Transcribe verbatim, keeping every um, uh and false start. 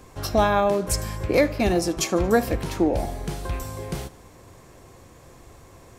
clouds. The Aircan is a terrific tool.